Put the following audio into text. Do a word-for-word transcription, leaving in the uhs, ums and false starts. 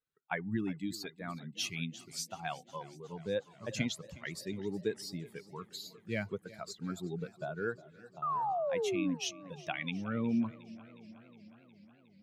I really do sit down and change the style a little bit. Okay. I change the pricing a little bit, see if it works yeah. with the customers a little bit better. Uh, I change the dining room